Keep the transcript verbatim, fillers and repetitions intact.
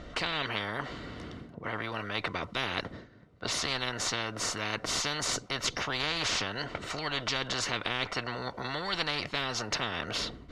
Calm here, whatever you want to make about that. But C N N says that since its creation, Florida judges have acted more, more than eight thousand times.